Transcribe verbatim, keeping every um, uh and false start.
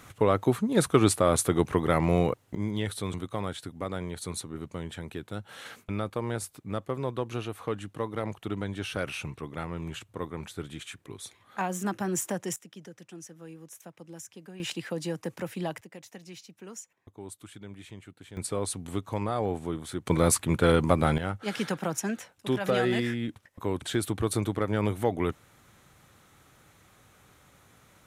Polaków nie skorzystała z tego programu, nie chcąc wykonać tych badań, nie chcąc sobie wypełnić ankiety. Natomiast na pewno dobrze, że wchodzi program, który będzie szerszym programem niż program czterdzieści plus. A zna pan statystyki dotyczące województwa podlaskiego, jeśli chodzi o tę profilaktykę czterdzieści plus? Około sto siedemdziesiąt tysięcy osób wykonało w województwie podlaskim te badania. Jaki to procent uprawnionych? Tutaj około trzydzieści procent uprawnionych w ogóle.